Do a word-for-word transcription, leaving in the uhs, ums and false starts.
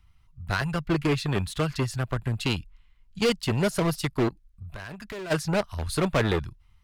Bank application install చేసినప్పట్నుంచి ఏ చిన్న సమస్యకు బ్యాంకుకెళ్లాల్సిన అవసరం పడ్లేదు.